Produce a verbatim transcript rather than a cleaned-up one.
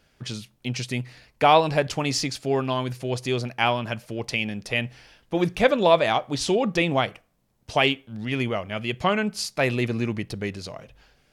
which is interesting. Garland had twenty-six, four, and nine with four steals, and Allen had fourteen and ten. But with Kevin Love out, we saw Dean Wade play really well. Now, the opponents, they leave a little bit to be desired.